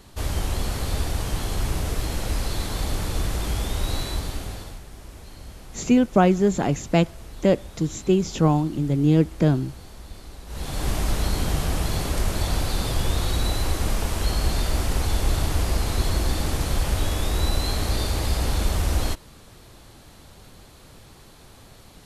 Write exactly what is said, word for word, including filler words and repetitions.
Steel prices are expected to stay strong in the near term.